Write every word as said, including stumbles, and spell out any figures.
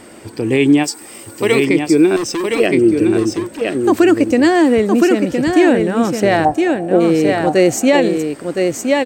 Toleñas, fueron gestionadas en qué año? No, fueron gestionadas del inicio de mi gestión, ¿no? O sea, como te decía, como te decía